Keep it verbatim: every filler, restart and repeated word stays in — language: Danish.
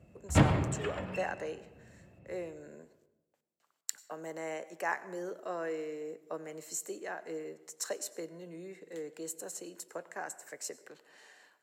på den samme tur hver dag. Øhm, og man er i gang med at, øh, at manifestere øh, tre spændende nye øh, gæster til ens podcast for eksempel.